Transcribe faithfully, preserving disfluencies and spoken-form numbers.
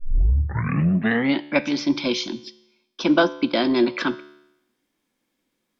Variant representations can both be done in a comp